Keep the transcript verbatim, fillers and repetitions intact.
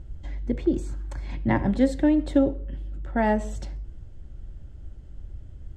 the piece. Now I'm just going to press